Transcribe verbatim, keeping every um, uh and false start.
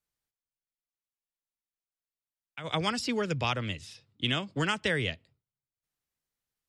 I, I want to see where the bottom is. You know, we're not there yet.